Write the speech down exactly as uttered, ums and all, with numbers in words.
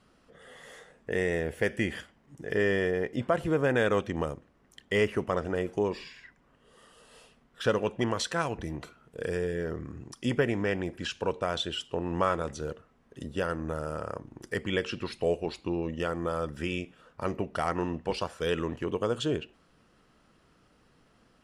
Ε, Φετίχ. Ε, υπάρχει βέβαια ένα ερώτημα. Έχει ο Παναθηναϊκός, ξέρω εγώ, τμήμα σκάουτινγκ ε, ή περιμένει τις προτάσεις των μάνατζερ για να επιλέξει τους στόχους του, για να δει αν του κάνουν, πόσα θέλουν και ούτω καθεξής?